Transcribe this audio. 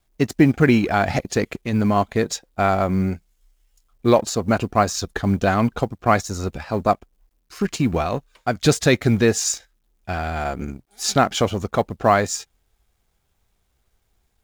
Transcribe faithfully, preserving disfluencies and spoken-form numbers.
it's been pretty uh, hectic in the market. Um, lots of metal prices have come down. Copper prices have held up pretty well. I've just taken this um, snapshot of the copper price.